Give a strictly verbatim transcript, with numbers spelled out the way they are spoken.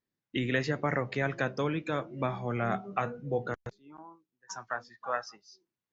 Iglesia parroquial católica bajo la advocación de San Francisco de Asís.